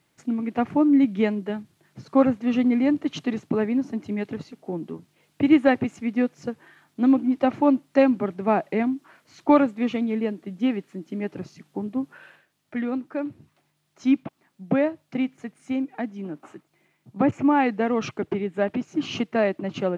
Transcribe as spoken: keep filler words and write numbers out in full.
Магнитофон «Легенда». Скорость движения ленты четыре с половиной сантиметра в секунду. Перезапись ведется на магнитофон «Тембр два эм». Скорость движения ленты девять сантиметров в секунду. Пленка тип бэ тридцать семь одиннадцать. Восьмая дорожка перезаписи считает начало